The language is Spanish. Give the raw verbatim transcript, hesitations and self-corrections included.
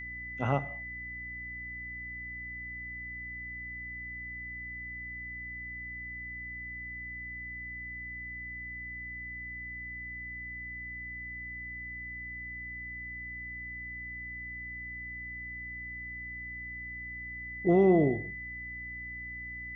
Ajá. Uh,